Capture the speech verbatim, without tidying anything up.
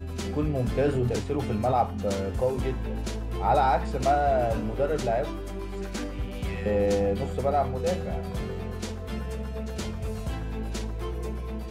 يكون ممتاز وتأثيره في الملعب قوي جدا، على عكس ما المدرب لعبه نص ملعب مدافع.